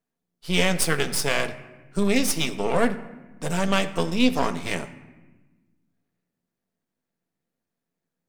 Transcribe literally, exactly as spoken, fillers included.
He answered and said, Who is he, Lord, that I might believe on him?